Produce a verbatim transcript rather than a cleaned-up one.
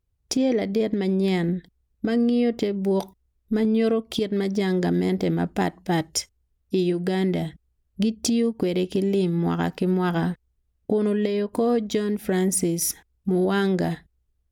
Tye ladit manyen ma ngiyo te buk ma nyuto kit ma jang gamente mapat pat i Uganda gitiyo kwede ki lim mwaka ki mwaka kun oleo ko John Francis Muwanga.